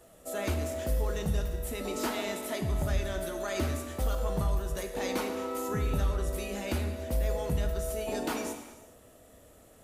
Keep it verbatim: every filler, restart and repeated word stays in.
Pulling up the Timmy Chance, tape of fate under Ravens. Club promoters, they pay me. Freeloaders be hating, they won't never see a piece.